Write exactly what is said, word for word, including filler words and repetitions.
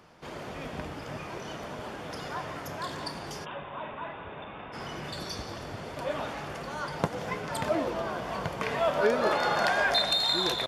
哎呦！